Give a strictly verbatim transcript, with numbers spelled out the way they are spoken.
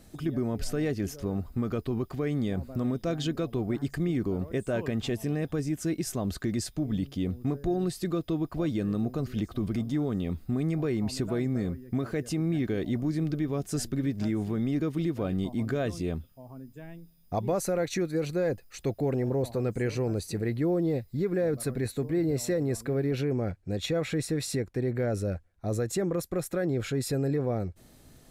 К любым обстоятельствам. Мы готовы к войне, но мы также готовы и к миру. Это окончательная позиция Исламской Республики. Мы полностью готовы к военному конфликту в регионе. Мы не боимся войны. Мы хотим мира и будем добиваться справедливого мира в Ливане и Газе. Аббас Аракчи утверждает, что корнем роста напряженности в регионе являются преступления сионистского режима, начавшиеся в секторе Газа, а затем распространившиеся на Ливан.